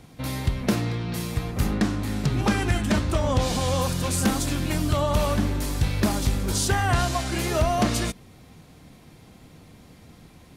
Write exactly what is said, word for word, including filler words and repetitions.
Ми не для того, хто завжди мною, бачить лише мокрі очі.